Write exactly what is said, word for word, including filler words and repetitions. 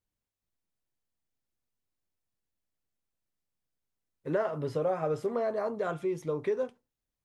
لا بصراحة، بس هم يعني عندي على الفيس لو كده.